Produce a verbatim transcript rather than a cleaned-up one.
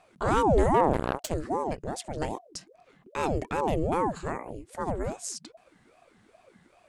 I know to whom it must relate, and am in no hurry for the rest.